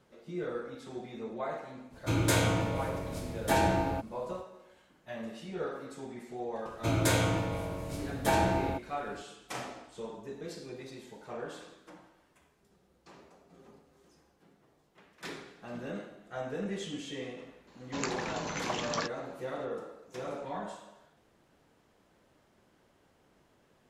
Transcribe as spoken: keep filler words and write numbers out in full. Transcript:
Here it will be the white ink, white ink uh, bottle, and here it will be for uh, colors. So th basically this is for colors, and then and then this machine you will have uh, the other the other part.